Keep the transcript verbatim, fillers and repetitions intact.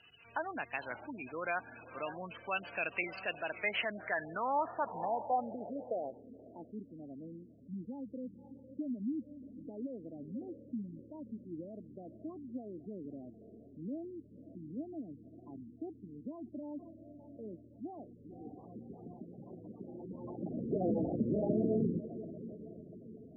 en una casa acollidora, però amb uns quants cartells que adverteixen que no s'admeten visites. Afortunadament, nosaltres som amics de l'ogre més simpàtic i verd de tots els ogres. Nens i nenes, amb tots nosaltres, és verd.